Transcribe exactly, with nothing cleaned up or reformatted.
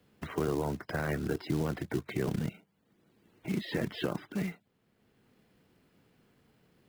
for a long time that you wanted to kill me," he said softly.